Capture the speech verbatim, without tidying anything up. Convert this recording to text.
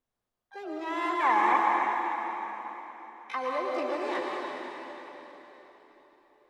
แต่งงานเหรออะไรเรื่องจริงปะเนี่ย